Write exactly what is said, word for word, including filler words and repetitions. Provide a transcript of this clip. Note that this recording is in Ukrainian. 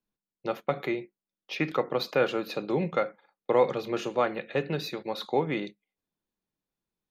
Навпаки, чітко простежується думка про розмежування етносів Московії